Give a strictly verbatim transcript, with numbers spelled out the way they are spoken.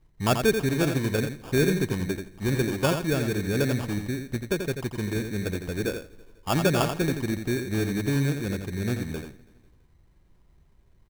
மற்ற சிறுவர்களுடன் சேர்ந்து கொண்டு எங்கள் உபாத்தியாயரை ஏளனம் செய்து திட்ட கற்றுக்கொண்டேன் என்பதை தவிர அந்த நாட்களை குறித்து வேறு எதுவுமே எனக்கு நினைவில்லை.